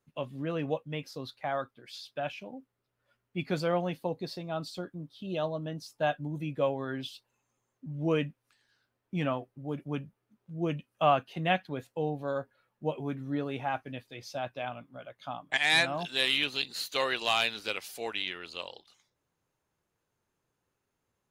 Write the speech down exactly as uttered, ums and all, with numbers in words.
of really what makes those characters special, because they're only focusing on certain key elements that moviegoers would, you know, would would would uh, connect with over what would really happen if they sat down and read a comic. And you know? They're using storylines that are forty years old.